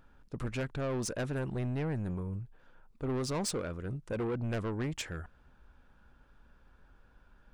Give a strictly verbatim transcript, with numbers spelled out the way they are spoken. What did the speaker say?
The projectile was evidently nearing the moon, but it was also evident that it would never reach her.